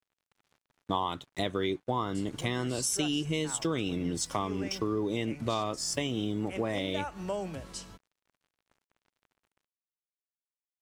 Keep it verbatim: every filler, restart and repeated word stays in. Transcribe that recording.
Not everyone can see his dreams come true in the same way. In that moment,